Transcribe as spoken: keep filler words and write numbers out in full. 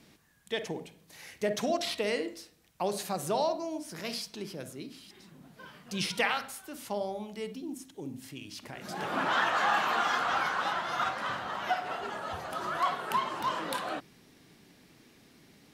Der Tod. Der Tod stellt aus versorgungsrechtlicher Sicht die stärkste Form der Dienstunfähigkeit dar.